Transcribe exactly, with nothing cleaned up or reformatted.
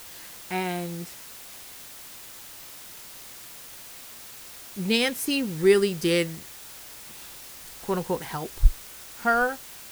And Nancy really did, quote unquote, help her